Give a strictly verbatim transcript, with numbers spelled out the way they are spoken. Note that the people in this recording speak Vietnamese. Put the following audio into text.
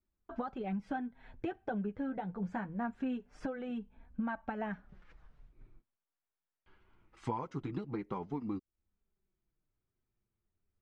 Võ Thị Ánh Xuân tiếp Tổng Bí thư Đảng Cộng sản Nam Phi Soli Mapala. Phó Chủ tịch nước bày tỏ vui mừng